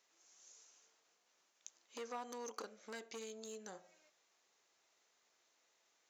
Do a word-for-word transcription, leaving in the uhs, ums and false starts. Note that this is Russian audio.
иван ургант на пианино